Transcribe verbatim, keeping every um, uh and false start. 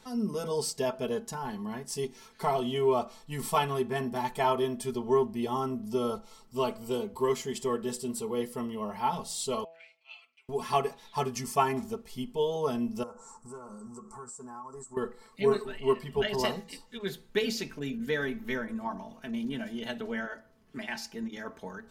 one little step at a time, right? See, Carl, you uh, you've finally been back out into the world beyond the like the grocery store distance away from your house. So, uh, how did how did you find the people and the the, the personalities? Were were, was, were people like polite? Said, it was basically very very normal. I mean, you know, you had to wear a mask in the airport.